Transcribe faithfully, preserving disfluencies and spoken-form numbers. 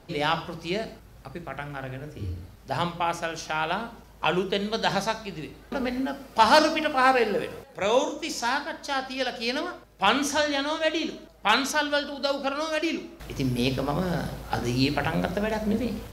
ව්‍යාපෘතිය අපි පටන් අරගෙන තියෙනවා. දහම් පාසල් ශාලා අලුතෙන්ම දහසක් ඉදිරියේ. මෙන්න පහර පිට පහර එල්ල වෙනවා. ප්‍රවෘත්ති සාකච්ඡා තියලා කියනවා පන්සල් යනවා වැඩිලු. පන්සල් වලට උදව් කරනවා වැඩිලු. ඉතින් මේක මම අද ඊයේ පටන් ගත්ත වැඩක් නෙවෙයි.